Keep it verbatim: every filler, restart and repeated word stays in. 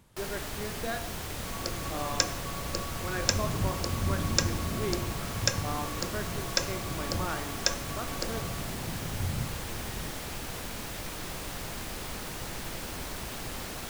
You ever experienced that? Uh, when I thought about this question this week, um, the first thing that came to my mind, not the first.